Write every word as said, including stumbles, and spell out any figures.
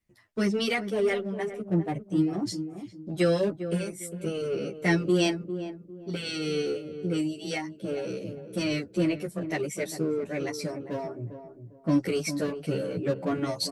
Pues mira que hay algunas que compartimos. Yo, este, también le, le diría que, que tiene que fortalecer su relación con, con Cristo, que lo conozca,